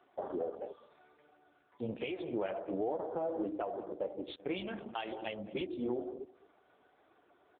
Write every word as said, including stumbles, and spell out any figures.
work. In case you have to work without a protective screen, I, I invite you